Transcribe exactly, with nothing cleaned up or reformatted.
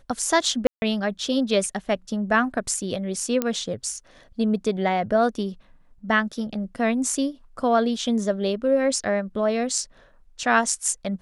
of such bearing are changes affecting bankruptcy and receiverships, limited liability, banking and currency, coalitions of laborers or employers, trusts, and